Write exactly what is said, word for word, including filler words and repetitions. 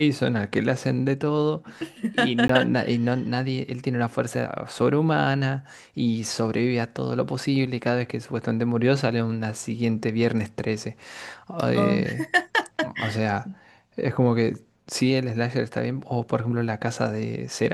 son al que le hacen de todo y no, na- y no nadie, él tiene una fuerza sobrehumana y sobrevive a todo lo posible y cada vez que supuestamente murió sale una siguiente viernes trece. Oh, Eh, o sea, es como que sí, el slasher está bien, o por ejemplo la casa de Cera.